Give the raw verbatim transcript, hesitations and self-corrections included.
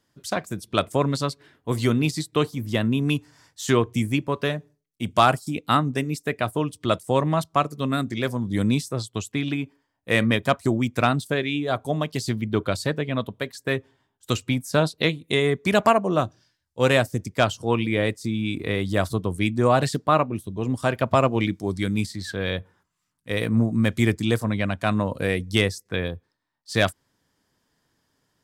Ψάξτε τις πλατφόρμες σας. Ο Διονύσης το έχει διανύμει σε οτιδήποτε υπάρχει. Αν δεν είστε καθόλου της πλατφόρμας, πάρτε τον ένα τηλέφωνο Διονύση, θα σας το στείλει ε, με κάποιο WeTransfer ή ακόμα και σε βιντεοκασέτα για να το παίξετε στο σπίτι σας. Ε, ε, πήρα πάρα πολλά ωραία θετικά σχόλια έτσι, ε, για αυτό το βίντεο. Άρεσε πάρα πολύ στον κόσμο. Χάρηκα πάρα πολύ που ο Διονύσης ε, ε, μου, με πήρε τηλέφωνο για να κάνω ε, guest ε, σε αυτό.